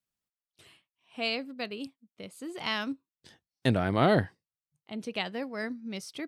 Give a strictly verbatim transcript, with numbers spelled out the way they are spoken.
Hey everybody, this is M. And I'm R. And together we're Mister